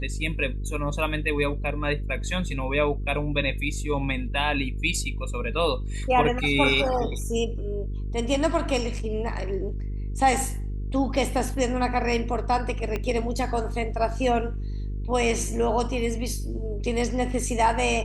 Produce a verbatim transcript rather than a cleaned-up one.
de siempre. Yo no solamente voy a buscar una distracción, sino voy a buscar un beneficio mental y físico sobre todo. Y porque... porque sí, te entiendo porque el gimnasio, ¿sabes? Tú que estás estudiando una carrera importante que requiere mucha concentración, pues luego tienes, tienes necesidad de